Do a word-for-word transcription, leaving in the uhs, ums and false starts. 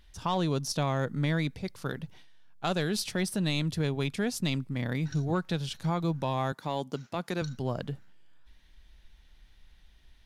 It's Hollywood star Mary Pickford. Others trace the name to a waitress named Mary who worked at a Chicago bar called the Bucket of Blood.